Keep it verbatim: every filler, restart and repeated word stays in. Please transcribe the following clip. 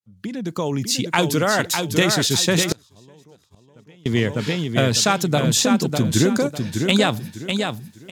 Binnen de coalitie, Binnen de uiteraard, uiteraard D zesenzestig. Hallo, daar ben je weer. Daar ben je weer. Uh, zaten daar ontzettend op te drukken. En ja, en ja